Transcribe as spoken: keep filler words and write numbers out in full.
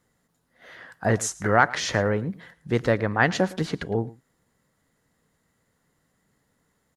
Als Drug-Sharing wird der gemeinschaftliche Drogen